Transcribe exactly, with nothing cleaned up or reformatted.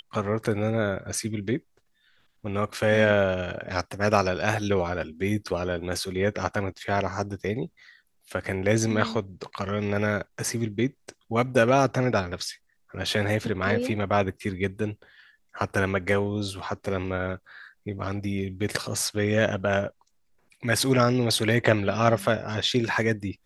قررت ان انا اسيب البيت، وان هو كفايه مم. اعتماد على الاهل وعلى البيت وعلى المسؤوليات اعتمد فيها على حد تاني. فكان لازم مم. اخد قرار ان انا اسيب البيت وابدا بقى اعتمد على نفسي، علشان هيفرق معايا اوكي. فيما بعد كتير جدا. حتى لما اتجوز، وحتى لما يبقى عندي البيت الخاص بيا، ابقى مسؤول عنه مسؤوليه كامله، اعرف مم. اشيل الحاجات دي.